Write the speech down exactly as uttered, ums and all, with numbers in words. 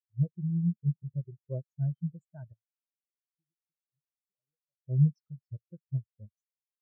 Happening und unter dem Vorzeichen des Dada. Performance-Konzept des Softwares.